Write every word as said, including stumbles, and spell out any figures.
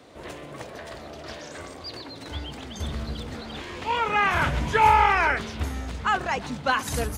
All right, you bastards!